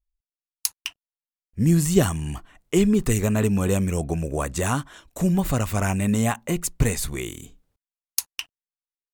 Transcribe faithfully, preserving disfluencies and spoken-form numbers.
Museum emita igana rimwe rĩa mĩrongo mũgwanja kuma barabara nene ya Expressway.